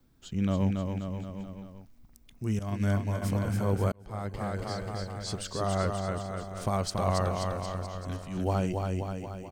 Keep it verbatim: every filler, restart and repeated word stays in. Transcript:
So you know, you know, you know, you know we on that motherfucking Hellbat podcast. Subscribe, five stars, and if you white,